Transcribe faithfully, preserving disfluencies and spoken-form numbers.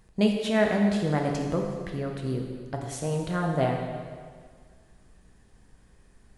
Nature and humanity both appeal to you at the same time there.